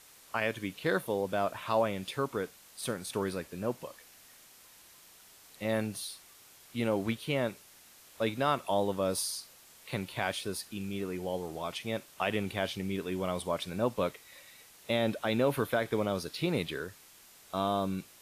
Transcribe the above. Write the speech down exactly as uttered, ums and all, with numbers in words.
I have to be careful about how I interpret certain stories like The Notebook. And, you know, we can't, like, not all of us can catch this immediately while we're watching it. I didn't catch it immediately when I was watching The Notebook. And I know for a fact that when I was a teenager, um,